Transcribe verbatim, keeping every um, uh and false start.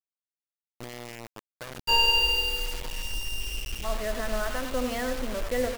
O sea, no da tanto miedo, sino que lo